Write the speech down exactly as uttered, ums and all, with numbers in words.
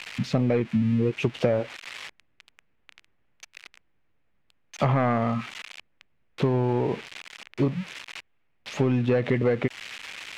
Sunlight नहीं है, चुभता है। हाँ तो फुल जैकेट वैकेट